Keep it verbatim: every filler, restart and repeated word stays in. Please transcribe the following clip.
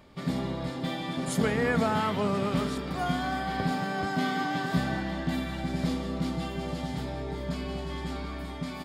Swear I was